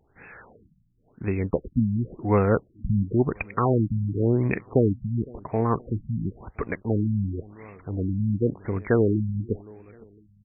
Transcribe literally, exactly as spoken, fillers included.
The inductees were Gilbert Allen Wayne Colby, Clarence Hughes, Sputnik Lee, and the event saw General Lee